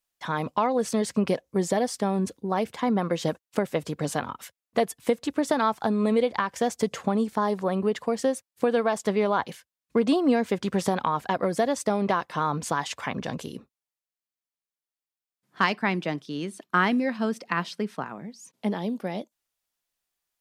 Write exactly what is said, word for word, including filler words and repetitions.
time, our listeners can get Rosetta Stone's lifetime membership for fifty percent off. That's fifty percent off unlimited access to twenty-five language courses for the rest of your life. Redeem your fifty percent off at rosettastone.com slash crime junkie. Hi, Crime Junkies. I'm your host, Ashley Flowers. And I'm Britt.